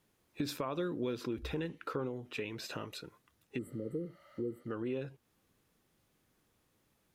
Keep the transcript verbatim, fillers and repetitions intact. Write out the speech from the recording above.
His father was Lieutenant Colonel James Thompson. His mother was Maria